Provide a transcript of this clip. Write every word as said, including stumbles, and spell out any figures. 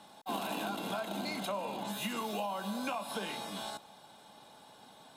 I am Magneto. You are nothing.